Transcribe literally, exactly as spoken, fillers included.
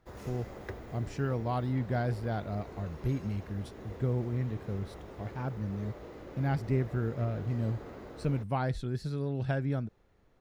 Well, I'm sure a lot of you guys that uh, are bait makers go into Coast or have been there and ask Dave for, uh, you know, some advice. So this is a little heavy on the